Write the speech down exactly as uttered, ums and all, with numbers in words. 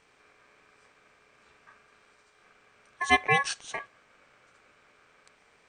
закончится.